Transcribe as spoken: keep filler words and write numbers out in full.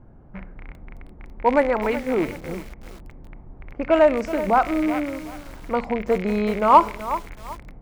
ว่ามันยังไม่ถึงพี่ก็เลยรู้สึกว่าอืมมันคงจะดีเนาะ